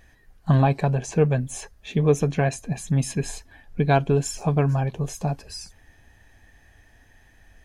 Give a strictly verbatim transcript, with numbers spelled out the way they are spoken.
Unlike other servants, she was addressed as Missus regardless of her marital status.